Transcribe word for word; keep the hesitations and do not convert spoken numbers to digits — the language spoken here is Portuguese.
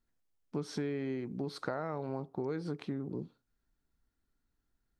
você buscar uma coisa que